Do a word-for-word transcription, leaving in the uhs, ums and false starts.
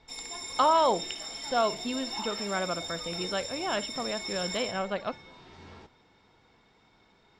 Oh, so he was joking around about a first date. He's like, oh yeah, I should probably ask you on a date. And I was like, okay.